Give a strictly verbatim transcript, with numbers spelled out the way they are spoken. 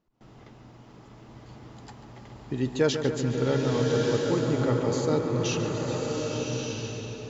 Перетяжка центрального подлокотника Passat на шесть.